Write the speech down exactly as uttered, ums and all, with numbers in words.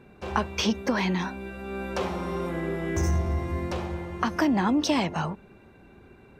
अब ठीक तो है ना? आपका नाम क्या है भाऊ?